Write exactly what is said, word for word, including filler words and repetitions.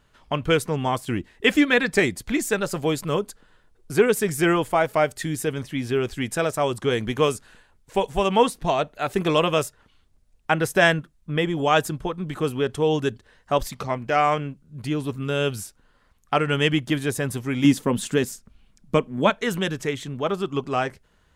on personal mastery. If you meditate, please send us a voice note, zero six zero, five five two, seven three zero three. Tell us how it's going, because for, for the most part, I think a lot of us understand maybe why it's important, because we're told it helps you calm down, deals with nerves. I don't know, maybe it gives you a sense of release from stress. But what is meditation? What does it look like?